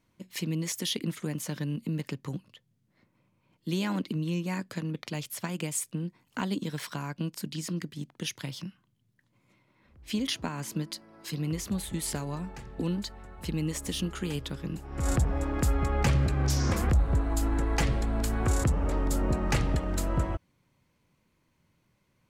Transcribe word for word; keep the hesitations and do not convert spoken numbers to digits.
feministische Influencerinnen im Mittelpunkt. Lea und Emilia können mit gleich zwei Gästen alle ihre Fragen zu diesem Gebiet besprechen. Viel Spaß mit Feminismus süß-sauer und feministischen Creatorinnen.